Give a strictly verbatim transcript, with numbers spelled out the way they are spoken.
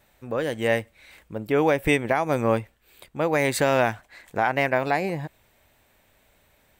Bữa giờ về mình chưa quay phim gì đó mọi người, mới quay sơ à là anh em đã lấy